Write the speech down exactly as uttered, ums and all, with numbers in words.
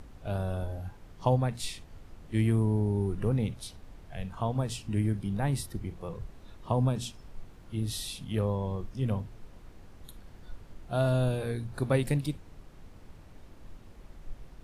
uh, how much do you donate, and how much do you be nice to people? How much is your, you know, uh, kebaikan kita